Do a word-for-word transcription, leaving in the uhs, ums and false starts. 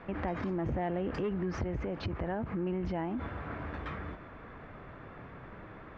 ताकि मसाले एक दूसरे से अच्छी तरह मिल जाएं।